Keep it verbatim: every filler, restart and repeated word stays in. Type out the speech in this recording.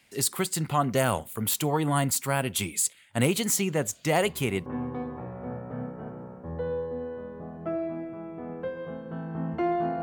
is Kristen Pondell from Storyline Strategies, an agency that's dedicated